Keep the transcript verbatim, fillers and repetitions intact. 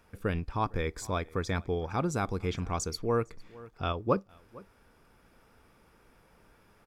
different topics, like, for example, how does the application process work? Uh, what